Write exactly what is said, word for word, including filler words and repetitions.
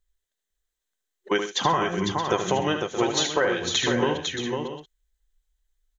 With time, the foment would spread to most